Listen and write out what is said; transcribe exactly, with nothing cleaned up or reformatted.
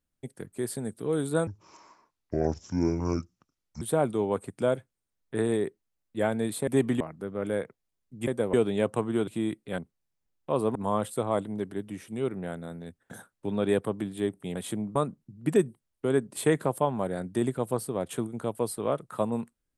Kesinlikle, kesinlikle. O yüzden Partilemek. güzeldi o vakitler. Ee, yani şey de biliyordu böyle gide de yapıyordun, yapabiliyordu ki yani o zaman maaşlı halimde bile düşünüyorum yani hani bunları yapabilecek miyim? Yani şimdi ben bir de böyle şey kafam var yani deli kafası var, çılgın kafası var. Kanın